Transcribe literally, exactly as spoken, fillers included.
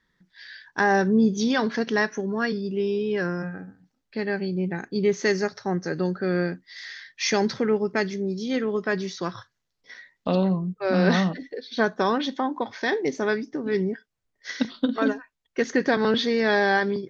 À midi, en fait, là, pour moi, il est... euh, quelle heure il est là? Il est seize heures trente. Donc, euh, je suis entre le repas du midi et le repas du soir. Oh, Euh, ah. j'attends, j'ai pas encore faim, mais ça va vite venir. Voilà. Qu'est-ce que tu as mangé euh, à, mi-